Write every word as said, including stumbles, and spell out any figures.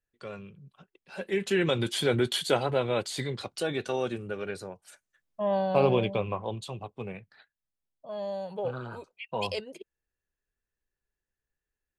약간 한 일주일만 늦추자 늦추자 하다가 지금 갑자기 더워진다 그래서 하다 보니까 어, 막 엄청 바쁘네. 어, 뭐, 아, 우- 엠디, 어, 엠디